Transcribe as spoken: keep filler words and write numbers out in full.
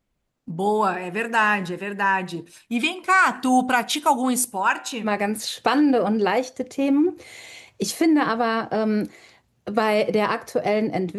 Boa, é verdade, é verdade. E vem cá, tu pratica algum esporte? Mal ganz spannende und leichte Themen. Ich finde aber, ähm, bei der aktuellen Entwicklung